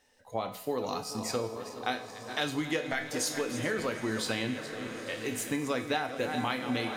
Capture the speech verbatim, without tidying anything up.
quad four loss. And so as we get back to splitting hairs, like we were saying, it's things like that that might make